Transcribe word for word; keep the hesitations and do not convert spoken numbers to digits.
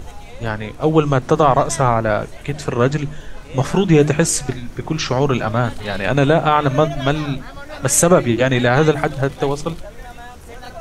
يعني أول ما تضع رأسها على كتف الرجل مفروض هي تحس بال- بكل شعور الأمان. يعني أنا لا أعلم ما ما ال- ما السبب يعني إلى هذا الحد حتى وصل.